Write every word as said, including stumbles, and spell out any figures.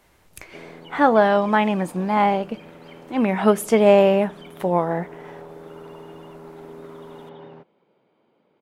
Hello, my name is Meg. I'm your host today for